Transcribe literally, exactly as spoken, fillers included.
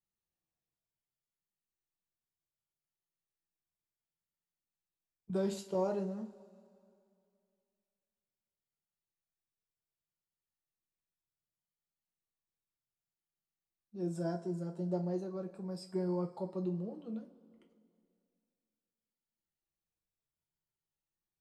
Da história, né? Exato, exato. Ainda mais agora que o Messi ganhou a Copa do Mundo, né?